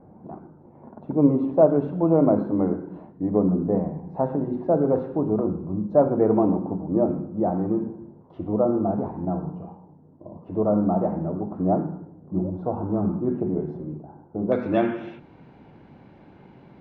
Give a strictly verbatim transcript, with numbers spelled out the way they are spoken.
지금 이 십사 절 십오 절 말씀을 읽었는데 사실 이 십사 절과 십오 절은 문자 그대로만 놓고 보면 이 안에는 기도라는 말이 안 나오죠. 어, 기도라는 말이 안 나오고 그냥 용서하면 이렇게 되어 있습니다. 그러니까 그냥